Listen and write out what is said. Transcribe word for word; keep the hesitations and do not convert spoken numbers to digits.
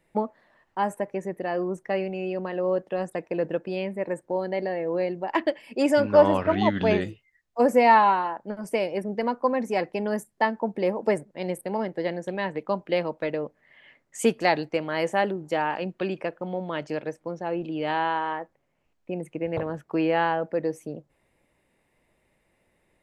hasta que se traduzca de un idioma al otro, hasta que el otro piense, responda y lo devuelva. Y son No, cosas como, pues, horrible. o sea, no sé, es un tema comercial que no es tan complejo, pues en este momento ya no se me hace complejo, pero sí, claro, el tema de salud ya implica como mayor responsabilidad, tienes que tener más cuidado, pero sí.